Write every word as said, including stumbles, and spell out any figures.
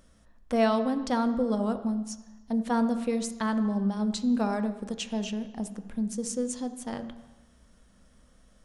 They all went down below at once, and found the fierce animal mounting guard over the treasure as the princesses had said.